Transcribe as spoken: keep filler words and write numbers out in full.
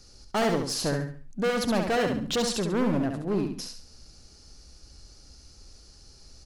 Idle, sir. There's my garden, just a ruin of weeds.